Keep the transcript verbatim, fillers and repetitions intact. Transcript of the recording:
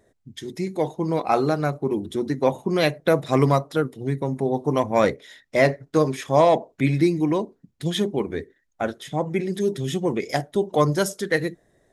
যদি কখনো আল্লাহ না করুক, যদি কখনো একটা ভালো মাত্রার ভূমিকম্প কখনো হয়, একদম সব বিল্ডিং গুলো ধসে পড়বে। আর সব বিল্ডিং গুলো ধসে পড়বে, এত কনজাস্টেড এক